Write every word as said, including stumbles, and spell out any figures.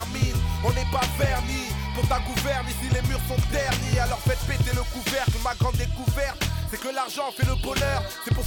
mine. On n'est pas vernis pour ta gouverne, ici les murs sont ternis. Alors faites péter le couvercle, ma grande découverte c'est que l'argent fait le bonheur. C'est pour